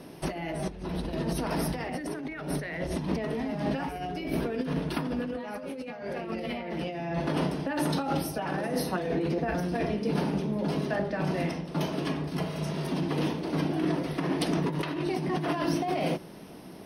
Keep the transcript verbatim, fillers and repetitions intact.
Stairs. That's right, stairs. Is there somebody upstairs? Yeah, yeah. That's different from the normal we have down there. Yeah. That's upstairs. That's totally different. That's totally different from what we've had down there. You just come upstairs.